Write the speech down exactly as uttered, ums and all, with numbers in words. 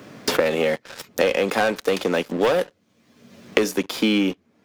fan here, and, and kind of thinking like, what is the key